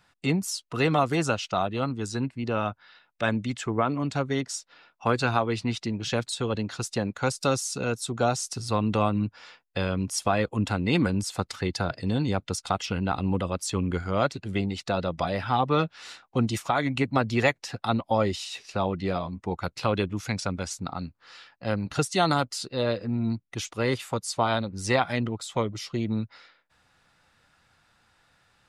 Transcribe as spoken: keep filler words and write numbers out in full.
ins Bremer Weserstadion. Wir sind wieder beim B zwei Run unterwegs. Heute habe ich nicht den Geschäftsführer, den Christian Kösters, äh, zu Gast, sondern ähm, zwei UnternehmensvertreterInnen. Ihr habt das gerade schon in der Anmoderation gehört, wen ich da dabei habe. Und die Frage geht mal direkt an euch, Claudia und Burkhard. Claudia, du fängst am besten an. Ähm, Christian hat äh, im Gespräch vor zwei Jahren sehr eindrucksvoll beschrieben,